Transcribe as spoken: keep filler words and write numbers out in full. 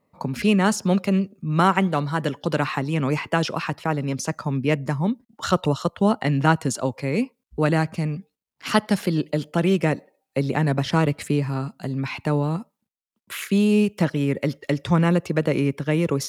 في ناس ممكن ما عندهم هذا القدرة حالياً ويحتاجوا أحد فعلاً يمسكهم بيدهم خطوة خطوة and that is okay. ولكن حتى في الطريقة اللي أنا بشارك فيها المحتوى في تغيير، التوناليتي بدأ يتغير